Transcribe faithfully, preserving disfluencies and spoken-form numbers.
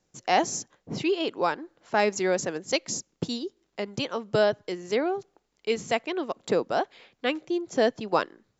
S three eight one five zero seven six P and date of birth is zero is second of October nineteen thirty one.